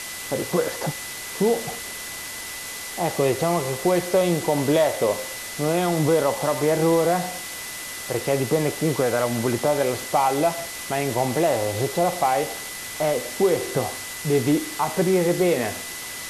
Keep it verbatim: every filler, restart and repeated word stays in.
di questo su. Ecco, diciamo che questo è incompleto, non è un vero e proprio errore, perché dipende comunque dalla mobilità della spalla, ma è incompleto. Se ce la fai è questo, devi aprire bene